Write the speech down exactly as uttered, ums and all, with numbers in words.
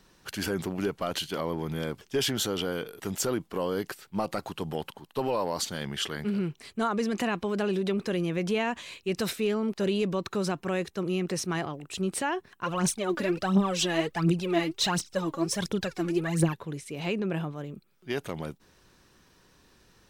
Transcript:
či sa im to bude páčiť alebo nie. Teším sa, že ten celý projekt má takúto bodku. To bola vlastne aj myšlienka. Mm-hmm. No aby sme teda povedali ľuďom, ktorí nevedia, je to film, ktorý je bodkou za projektom í em té Smile a Lučnica a vlastne okrem toho, že tam vidíme časť toho koncertu, tak tam vidíme aj zákulisie. Hej, dobre hovorím. Je tam aj